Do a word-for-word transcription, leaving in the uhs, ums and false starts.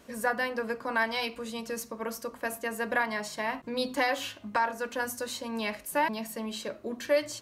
zadań do wykonania i później to jest po prostu kwestia zebrania się. Mi też bardzo często się nie chce, nie chce mi się uczyć.